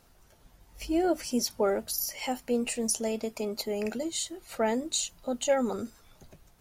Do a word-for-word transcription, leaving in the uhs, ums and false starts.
Few of his works have been translated into English, French, or German.